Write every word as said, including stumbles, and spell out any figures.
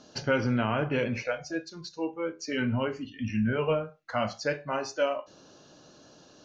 Das Personal der Instandsetzungstruppe zählen häufig Ingenieure, Kfz-Meister